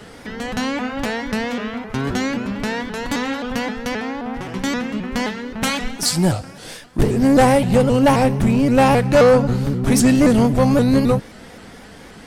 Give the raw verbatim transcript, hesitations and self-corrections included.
Listen up. Red light, yellow light, green light, go. Crazy little woman in the